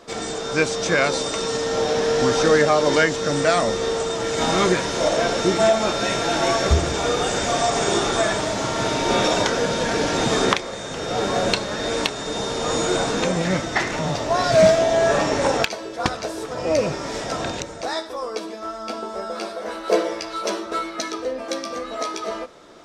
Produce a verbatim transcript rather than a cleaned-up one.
this chest. We'll show you how the legs come down. Okay.